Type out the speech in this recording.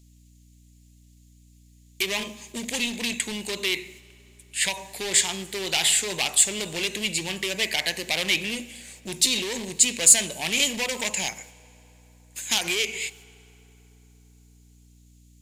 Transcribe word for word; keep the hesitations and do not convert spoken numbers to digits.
এবং উপরি উপরি ঠুনকোতে সখ্য, শান্ত, দাস্য, বাৎসল্য বলে তুমি জীবনটা এভাবে কাটাতে পারো না। এগুলি উঁচি লোক, উঁচি পছন্দ, অনেক বড় কথা। আগে